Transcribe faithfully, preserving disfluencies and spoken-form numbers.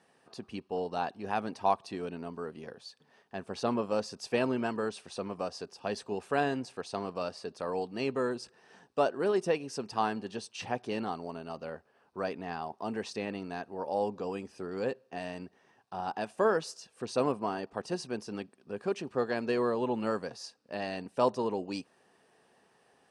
to people that you haven't talked to in a number of years. And for some of us, it's family members. For some of us, it's high school friends. For some of us, it's our old neighbors. But really taking some time to just check in on one another right now, understanding that we're all going through it. And uh, at first, for some of my participants in the, the coaching program, they were a little nervous and felt a little weak.